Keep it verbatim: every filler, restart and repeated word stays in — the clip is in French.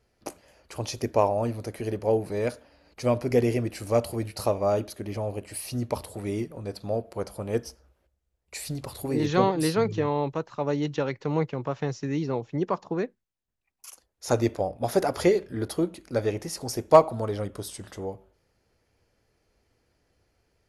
Tu rentres chez tes parents, ils vont t'accueillir les bras ouverts. Tu vas un peu galérer, mais tu vas trouver du travail, parce que les gens, en vrai, tu finis par trouver, honnêtement, pour être honnête. Tu finis par trouver. Les Et gens, comme les gens qui c'est- n'ont pas travaillé directement, qui n'ont pas fait un C D I, ils ont fini par trouver? ça dépend. Mais en fait, après, le truc, la vérité, c'est qu'on sait pas comment les gens y postulent, tu vois.